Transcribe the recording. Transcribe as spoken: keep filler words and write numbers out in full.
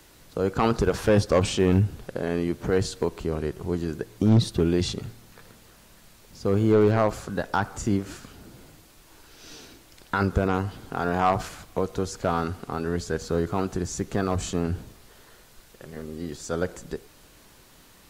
So you come to the first option and you press OK on it, which is the installation. So here we have the active antenna and we have auto scan and reset. So you come to the second option and then you select the